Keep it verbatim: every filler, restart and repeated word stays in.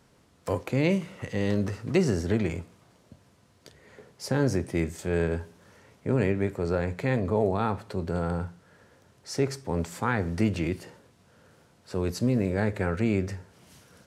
Okay, and this is really sensitive uh, unit because I can go up to the six point five digit, so it's meaning I can read